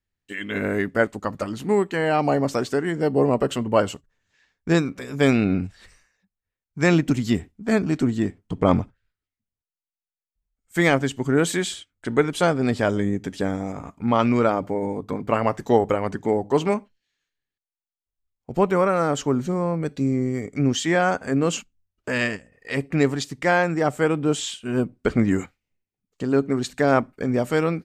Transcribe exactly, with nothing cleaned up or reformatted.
είναι υπέρ του καπιταλισμού και άμα είμαστε αριστεροί δεν μπορούμε να παίξουμε τον Bioshock. Δεν, δεν, δεν λειτουργεί. Δεν λειτουργεί το πράγμα. Φύγαν αυτές τις υποχρεώσεις, ξεμπέρδεψα, δεν έχει άλλη τέτοια μανούρα από τον πραγματικό, πραγματικό κόσμο. Οπότε ώρα να ασχοληθώ με την ουσία ενός ε, εκνευριστικά ενδιαφέροντος ε, παιχνιδιού. Και λέω εκνευριστικά ενδιαφέρον